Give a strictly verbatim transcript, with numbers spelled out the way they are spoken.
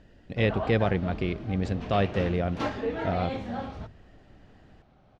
Eetu Kevarimäki-nimisen taiteilijan ää,